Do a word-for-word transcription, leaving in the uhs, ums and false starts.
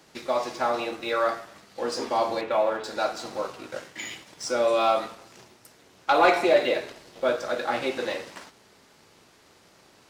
you've got Italian lira or Zimbabwe dollars, and that doesn't work either. So um, I like the idea, but I, I hate the name.